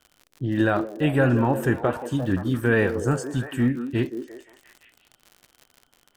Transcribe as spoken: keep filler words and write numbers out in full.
Il a également fait partie de divers instituts et